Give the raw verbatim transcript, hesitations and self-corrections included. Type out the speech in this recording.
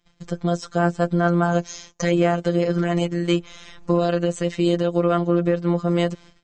tutması kasatını almagy taýýardygy elan edildi. Bu arada Sefiyede Gurban Guly Berdimuhammedow